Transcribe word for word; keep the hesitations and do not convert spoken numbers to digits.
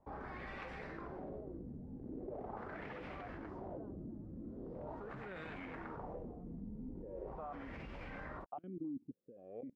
I'm going to say